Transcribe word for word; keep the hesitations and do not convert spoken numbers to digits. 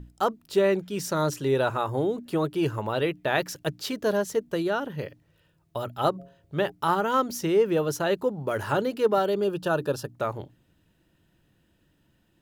अब चैन की साँस ले रहा हूँ क्योंकि हमारे टैक्स अच्छी तरह से तैयार हैं और अब मैं आराम से व्यवसाय को बढ़ाने के बारे में विचार कर सकता हूँ।